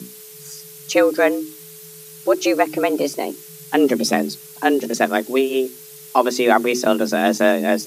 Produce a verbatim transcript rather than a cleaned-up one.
children, would you recommend Disney? one hundred percent. one hundred percent. Like, we, obviously, we sold as a, as a, as